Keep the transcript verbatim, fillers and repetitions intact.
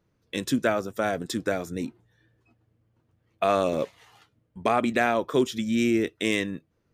in two thousand five and two thousand eight. Uh, Bobby Dowd, Coach of the Year in